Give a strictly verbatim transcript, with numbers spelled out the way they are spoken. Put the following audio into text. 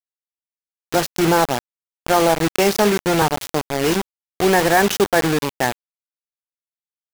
L'estimava, però la riquesa li donava sobre ell una gran superioritat.